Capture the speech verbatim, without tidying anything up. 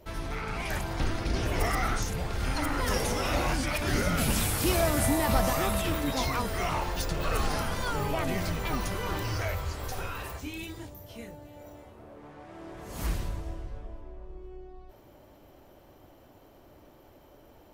Heroes never die. Team kill.